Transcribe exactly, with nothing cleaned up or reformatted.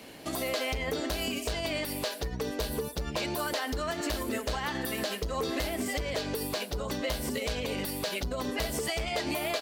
sereno de ser. E toda noite no meu quarto vem me entorpecer, entorpecer, entorpecer, yeah.